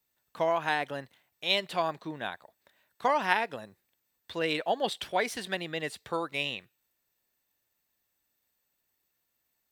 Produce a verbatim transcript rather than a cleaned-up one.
Carl Hagelin, and Tom Kuhnhackl. Carl Hagelin played almost twice as many minutes per game